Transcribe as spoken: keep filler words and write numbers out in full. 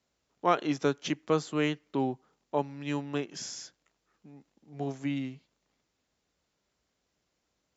what is the cheapest way to Omnimax Movie